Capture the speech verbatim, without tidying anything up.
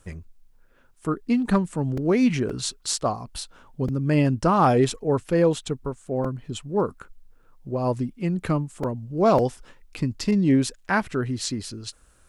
For income from wages stops when the man dies or fails to perform his work, while the income from wealth continues after he ceases.